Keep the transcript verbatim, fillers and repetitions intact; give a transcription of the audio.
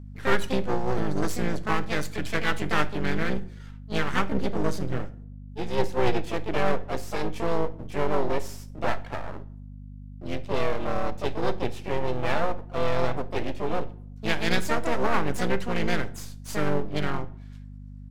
encourage people who listen to this podcast to check out your documentary. You know, how can people listen to it? Easiest way to check it out, essential journalists dot com. You can uh, take a look at streaming now, and I hope that you tune in. Yeah, and it's not that long. It's under twenty minutes. So, you know,